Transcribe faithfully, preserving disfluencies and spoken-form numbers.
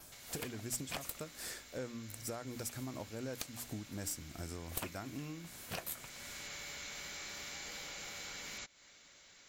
aktuelle Wissenschaftler ähm, sagen, das kann man auch relativ gut messen. Also Gedanken